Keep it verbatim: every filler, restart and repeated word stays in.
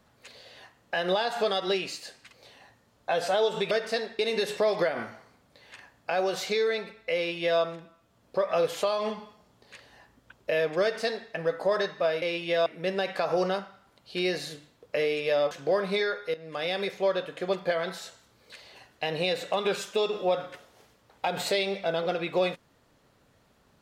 And last but not least, as I was beginning this program, I was hearing a, um, a song uh, written and recorded by a uh, Midnight Kahuna. He is a, uh, born here in Miami, Florida, to Cuban parents, and he has understood what I'm saying, and I'm going to be going